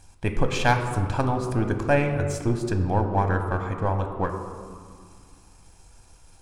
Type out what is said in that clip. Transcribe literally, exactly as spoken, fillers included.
They put shafts and tunnels through the clay and sluiced in more water for hydraulic work.